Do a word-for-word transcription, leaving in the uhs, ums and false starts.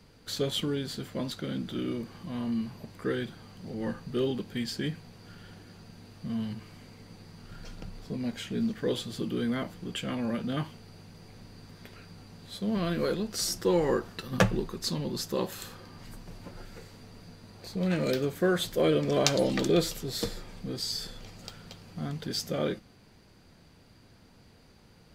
accessories if one's going to um, upgrade or build a P C. Um, so I'm actually in the process of doing that for the channel right now. So anyway, let's start and have a look at some of the stuff. So anyway, the first item that I have on the list is this anti-static